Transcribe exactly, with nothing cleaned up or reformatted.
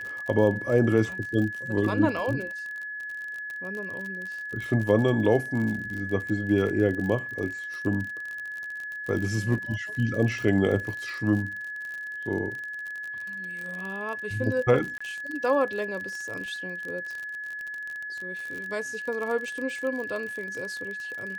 Aber einunddreißig Prozent Also Wandern auch nicht. Wandern auch nicht. Ich finde Wandern, Laufen, wie gesagt, dafür sind wir ja eher gemacht als Schwimmen. Weil das ist wirklich viel anstrengender, einfach zu schwimmen. So, Ja, aber ich finde, Zeit. Schwimmen dauert länger, bis es anstrengend wird. So, ich weiß, ich kann so eine halbe Stunde schwimmen und dann fängt es erst so richtig an.